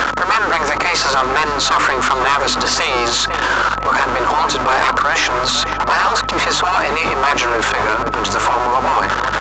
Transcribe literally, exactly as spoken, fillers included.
Remembering the cases of men suffering from nervous disease who had been haunted by apparitions, I asked if he saw any imaginary figure into the form of a boy.